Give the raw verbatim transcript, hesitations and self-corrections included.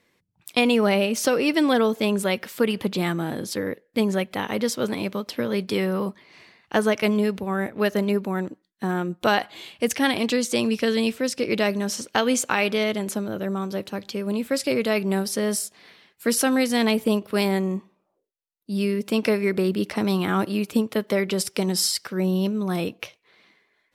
Anyway, so even little things like footy pajamas or things like that, I just wasn't able to really do as like a newborn with a newborn. Um, but it's kind of interesting because when you first get your diagnosis, at least I did, and some of the other moms I've talked to, when you first get your diagnosis, for some reason, I think when you think of your baby coming out, you think that they're just going to scream like